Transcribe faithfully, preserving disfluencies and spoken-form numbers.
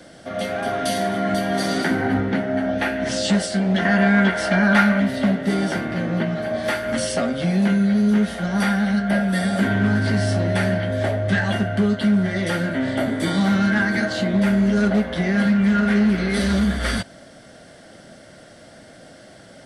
It's just a matter of time. A few days ago I saw you find. Remember what you said about the book you read, the one I got you the beginning of the year.